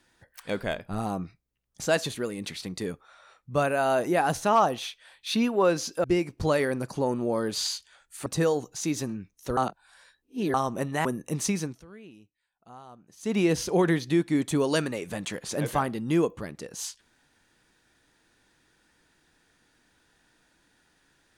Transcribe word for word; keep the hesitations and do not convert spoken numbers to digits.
Okay. Um, so that's just really interesting too. But uh, yeah, Asajj, she was a big player in the Clone Wars until season three. Uh, um, and then when, in season three, um, Sidious orders Dooku to eliminate Ventress and okay. find a new apprentice.